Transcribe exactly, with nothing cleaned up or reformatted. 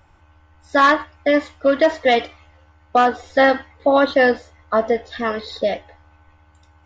South Lake School District once served portions of the township.